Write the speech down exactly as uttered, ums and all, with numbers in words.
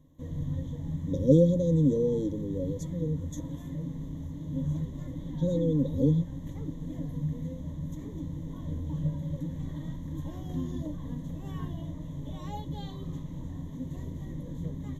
나의 하나님 여호와의 이름을 위하여 성전을 건축하라. 하나님은 나의